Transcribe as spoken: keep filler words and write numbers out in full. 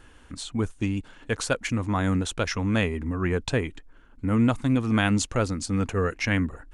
with the exception of my own especial maid, Maria Tate, know nothing of the man's presence in the turret chamber.